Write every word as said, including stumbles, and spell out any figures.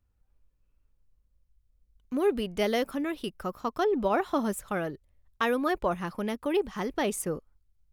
মোৰ বিদ্যালয়খনৰ শিক্ষকসকল বৰ সহজ সৰল আৰু মই পঢ়া শুনা কৰি ভাল পাইছোঁ।